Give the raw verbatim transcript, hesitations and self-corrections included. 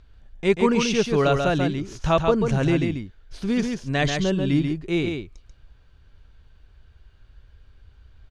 एकोणीसशे सोळा साली स्थापन झालेली स्विस नॅशनल लीग ए